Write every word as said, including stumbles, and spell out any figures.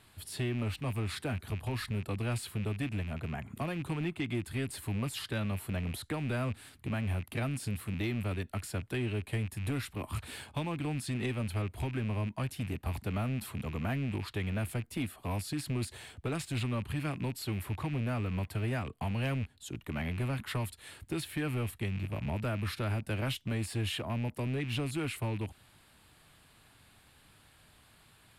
Zemech nawel stärkere Proschnet Adress vun der Didlinger Gemeng. An eng Kommunike geht reet vum Mësssterner vun engem Skandal, Gemeng hat Grenzen vun dem, wer den akzeptéiere kéint durchsprach. Hannergrund sinn eventuell Probleme am I T-Departement vun der Gemeng durchstegen effektiv Rassismus, Belästigung an Privatnutzung vu kommunalem Material am Raum, Südgemenge Gewerkschaft, des Vierwürf gegen die Maderbeter hätte rechtmäßig an mat der neger Suchfall doch